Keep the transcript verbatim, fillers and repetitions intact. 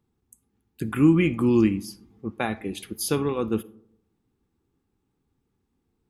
The Groovie Ghoulies were packaged with several other